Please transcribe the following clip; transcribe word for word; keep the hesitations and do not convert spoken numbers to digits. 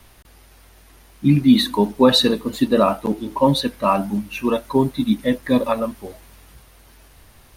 Il disco può essere considerato un concept album su racconti di Edgar Allan Poe.